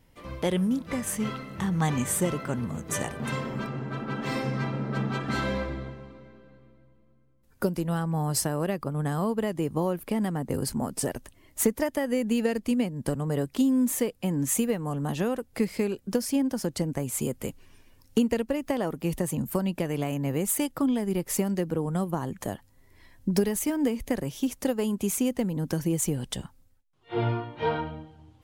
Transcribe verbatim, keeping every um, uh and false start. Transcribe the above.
Permítase amanecer con Mozart. Continuamos ahora con una obra de Wolfgang Amadeus Mozart. Se trata de Divertimento número quince en si bemol mayor, Köchel doscientos ochenta y siete. Interpreta la Orquesta Sinfónica de la N B C con la dirección de Bruno Walter. Duración de este registro veintisiete minutos dieciocho.